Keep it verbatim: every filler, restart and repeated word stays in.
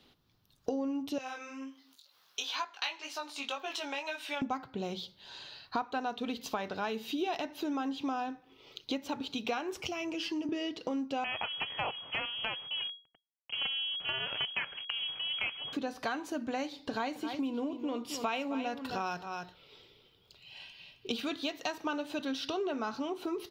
Und ähm, ich habe eigentlich sonst die doppelte Menge für ein Backblech. Habe dann natürlich zwei, drei, vier Äpfel manchmal. Jetzt habe ich die ganz klein geschnibbelt und da für das ganze Blech dreißig Minuten und zweihundert Grad. Ich würde jetzt erstmal eine Viertelstunde machen, fünfzehn